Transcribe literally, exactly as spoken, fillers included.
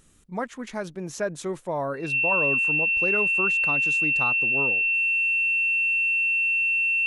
Much which has been said so far is borrowed from what Plato first consciously taught the world.